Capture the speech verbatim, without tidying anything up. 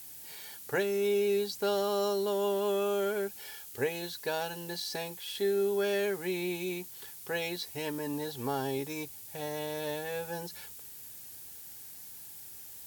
Praise the Lord. Praise God in the sanctuary. Praise Him in His mighty heavens.